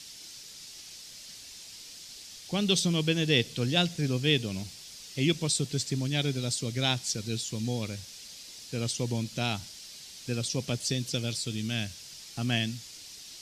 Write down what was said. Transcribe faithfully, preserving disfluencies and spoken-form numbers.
Quando sono benedetto, gli altri lo vedono e io posso testimoniare della sua grazia, del suo amore, della sua bontà, della sua pazienza verso di me. Amen.